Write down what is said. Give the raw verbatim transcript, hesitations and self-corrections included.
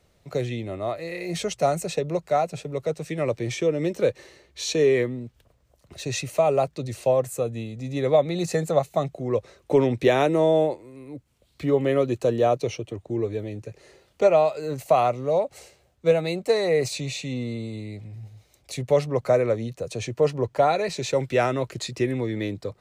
un casino, no? E in sostanza sei bloccato, sei bloccato fino alla pensione, mentre se, se si fa l'atto di forza di, di dire va, mi licenzio, vaffanculo, con un piano più o meno dettagliato sotto il culo ovviamente, però farlo veramente si, si, si può sbloccare la vita, cioè si può sbloccare se si ha un piano che ci tiene in movimento,